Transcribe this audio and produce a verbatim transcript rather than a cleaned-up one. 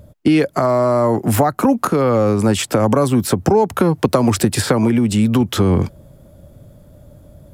И а, вокруг, значит, образуется пробка, потому что эти самые люди идут